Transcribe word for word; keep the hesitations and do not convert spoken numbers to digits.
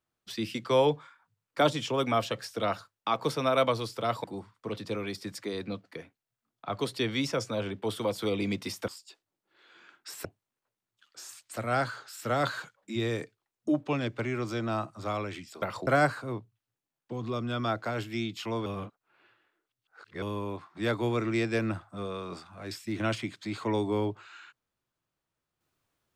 psychikou. Každý človek má však strach. Ako sa narába so strachom v protiteroristickej jednotke? Ako ste vy sa snažili posúvať svoje limity? Strach, strach je úplne prirodzená záležitosť. Strachu. Strach podľa mňa má každý človek. Jak hovoril jeden aj z tých našich psychológov,